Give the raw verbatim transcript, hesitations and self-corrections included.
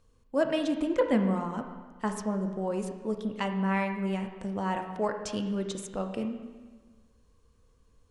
"What made you think of them, Rob?" asked one of the boys, looking admiringly at the lad of fourteen who had just spoken.